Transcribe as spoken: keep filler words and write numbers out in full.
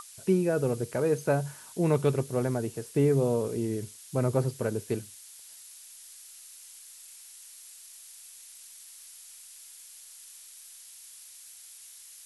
fatiga, dolor de cabeza, uno que otro problema digestivo y, bueno, cosas por el estilo.